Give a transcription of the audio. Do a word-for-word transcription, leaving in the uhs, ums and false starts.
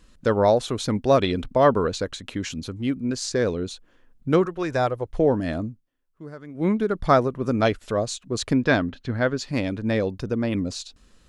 There were also some bloody and barbarous executions of mutinous sailors, notably that of a poor man, who, having wounded a pilot with a knife thrust, was condemned to have his hand nailed to the mainmast.